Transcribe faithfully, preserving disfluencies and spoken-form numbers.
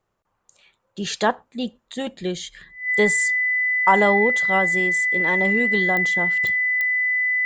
Die Stadt liegt südlich des Alaotra-Sees in einer Hügellandschaft.